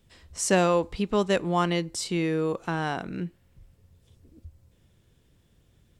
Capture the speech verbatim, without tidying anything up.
So people that wanted to um,